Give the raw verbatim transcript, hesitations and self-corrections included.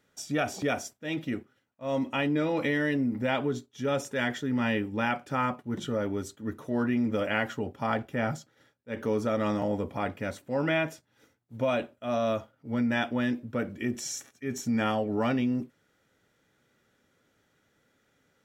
Yes, yes. Thank you. Um, I know, Aaron, that was just actually my laptop, which I was recording the actual podcast that goes out on all the podcast formats. But uh, when that went, but it's it's now running.